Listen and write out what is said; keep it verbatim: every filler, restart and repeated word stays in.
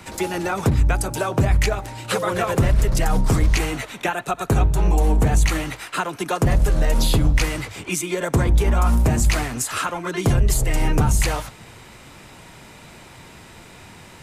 Feeling low, about to blow back up. Here I won't ever let the doubt creep in. Gotta pop a couple more aspirin. I don't think I'll ever let you in. Easier to break it off best friends. I don't really understand myself.